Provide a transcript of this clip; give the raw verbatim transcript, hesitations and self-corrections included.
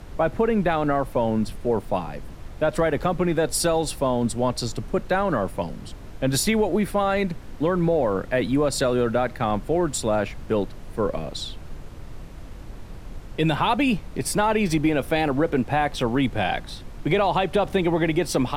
by putting down our phones for five. That's right, a company that sells phones wants us to put down our phones. And to see what we find, learn more at uscellular.com forward slash built for us. In the hobby, it's not easy being a fan of ripping packs or repacks. We get all hyped up thinking we're going to get some